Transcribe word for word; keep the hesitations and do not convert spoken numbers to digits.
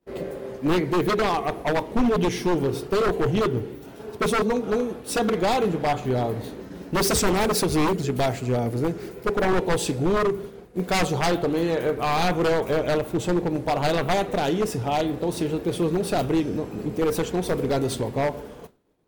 devido ao acúmulo de chuvas ter ocorrido, as pessoas não, não se abrigarem debaixo de árvores, não estacionarem seus veículos debaixo de árvores, né? Procurar um local seguro. Em caso de raio também, a árvore ela funciona como um para-raio, ela vai atrair esse raio, então, ou seja, as pessoas não se abrigam, interessante não se abrigar nesse local.